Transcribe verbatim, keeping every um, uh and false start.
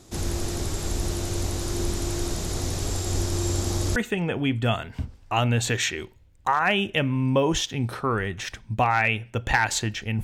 Everything that we've done on this issue, I am most encouraged by the passage in